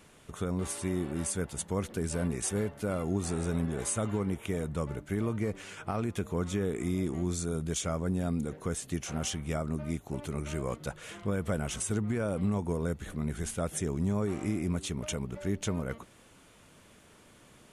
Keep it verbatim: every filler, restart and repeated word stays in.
aktualnosti iz sveta sporta, iz zemlje i sveta, uz zanimljive sagovornike, dobre priloge, ali takođe i uz dešavanja koje se tiču našeg javnog i kulturnog života. Lepa je naša Srbija, mnogo lepih manifestacija u njoj i imat ćemo o čemu da pričamo, rekao